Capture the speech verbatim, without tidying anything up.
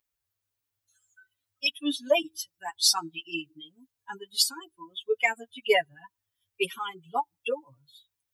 It was late that Sunday evening, and the disciples were gathered together behind locked doors.